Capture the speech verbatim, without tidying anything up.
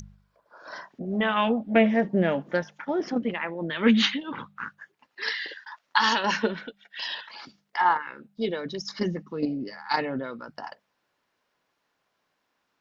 No, my head, no. That's probably something I will never do. Uh, uh, you know, just physically, I don't know about that.